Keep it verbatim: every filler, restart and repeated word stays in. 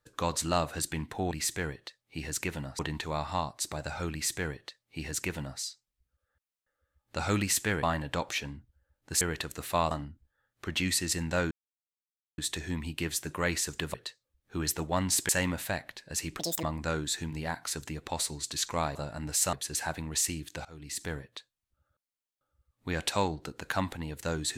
God's love has been poured. Holy Spirit he has given us, poured into our hearts by the Holy Spirit he has given us. The Holy Spirit, divine adoption, the Spirit of the Father, produces in those to whom he gives the grace of divine, who is the one Spirit, same effect as he produced among those whom the Acts of the Apostles describe and the Son as having received the Holy Spirit. We are told that the company of those who